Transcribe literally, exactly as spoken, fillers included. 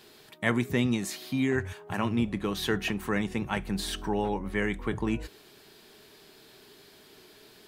Everything is here. I don't need to go searching for anything. I can scroll very quickly.